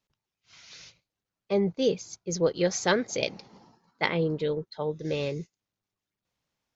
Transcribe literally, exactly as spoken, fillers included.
"And this is what your son said," the angel told the man.